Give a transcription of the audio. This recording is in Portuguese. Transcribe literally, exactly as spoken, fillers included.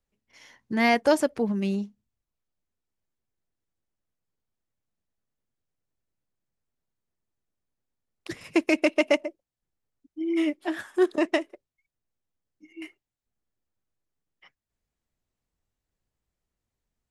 Né? Torça por mim.